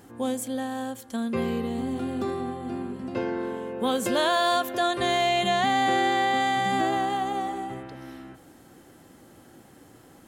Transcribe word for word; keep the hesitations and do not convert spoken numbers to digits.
was left unaided, was left unaided.